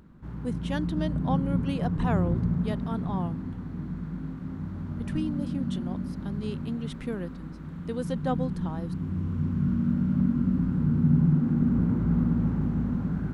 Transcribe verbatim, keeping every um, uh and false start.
with gentlemen honourably apparelled yet unarmed. Between the Huguenots and the English Puritans there was a double tie.